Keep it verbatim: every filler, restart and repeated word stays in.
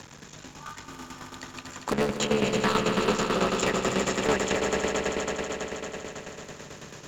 включи нам листочек листочек